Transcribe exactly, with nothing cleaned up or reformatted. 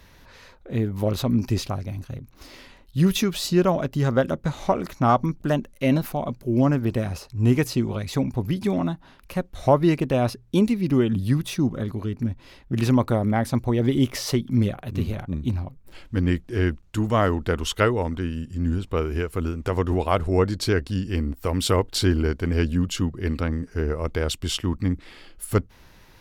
øh, voldsomme dislike-angreb. YouTube siger dog, at de har valgt at beholde knappen, blandt andet for at brugerne ved deres negative reaktion på videoerne kan påvirke deres individuelle YouTube-algoritme, ved ligesom at gøre opmærksom på, at jeg vil ikke se mere af det her mm. indhold. Men Nick, øh, du var jo, da du skrev om det i, i nyhedsbrevet her forleden, der var du ret hurtig til at give en thumbs up til øh, den her YouTube-ændring øh, og deres beslutning. For